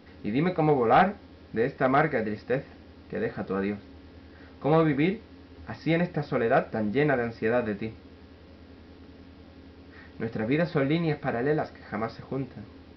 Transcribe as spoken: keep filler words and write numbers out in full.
Y dime cómo volar de esta amarga tristeza que deja tu adiós. Cómo vivir así en esta soledad tan llena de ansiedad de ti. Nuestras vidas son líneas paralelas que jamás se juntan.